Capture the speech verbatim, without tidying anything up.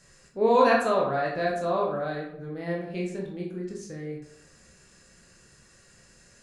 Oh, that's all right, that's all right, the man hastened meekly to say.